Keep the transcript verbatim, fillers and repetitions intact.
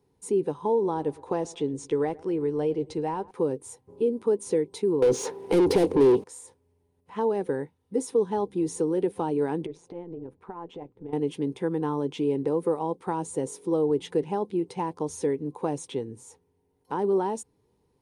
Receive a whole lot of questions directly related to outputs, inputs or tools, and techniques. However, this will help you solidify your understanding of project management terminology and overall process flow, which could help you tackle certain questions. I will ask